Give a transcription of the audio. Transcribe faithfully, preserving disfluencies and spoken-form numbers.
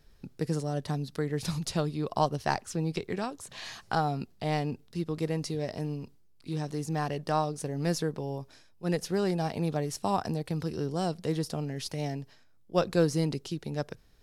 because a lot of times breeders don't tell you all the facts when you get your dogs. Um, and people get into it and you have these matted dogs that are miserable when it's really not anybody's fault and they're completely loved. They just don't understand what goes into keeping up